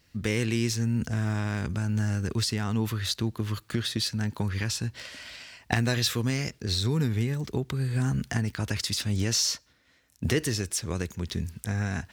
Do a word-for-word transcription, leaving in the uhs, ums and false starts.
bijlezen. Ik uh, ben uh, de oceaan overgestoken voor cursussen en congressen. En daar is voor mij zo'n wereld opengegaan. En ik had echt zoiets van, yes, dit is het wat ik moet doen. Uh,